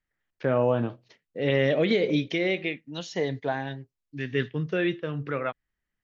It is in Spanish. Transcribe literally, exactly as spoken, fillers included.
Pero bueno. Eh, oye, ¿y qué, qué- no sé, en plan, desde el punto de vista de un programa?